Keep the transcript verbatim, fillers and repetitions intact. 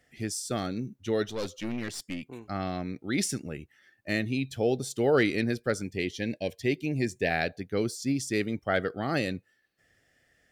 his son, George Loves Junior, speak um, recently. And he told a story in his presentation of taking his dad to go see Saving Private Ryan.